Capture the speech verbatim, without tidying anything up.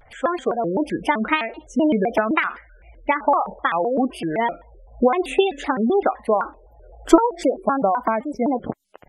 双手的五指张开，尽力的张大，然后把五指弯曲成鹰爪状，中指放到发际线的